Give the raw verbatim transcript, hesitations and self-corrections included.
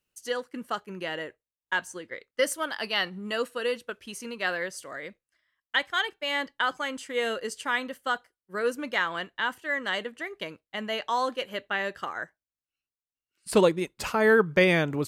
Still can fucking get it. Absolutely great. This one, again, no footage, but piecing together a story. Iconic band Alkaline Trio is trying to fuck Rose McGowan after a night of drinking, and they all get hit by a car. So, like, the entire band was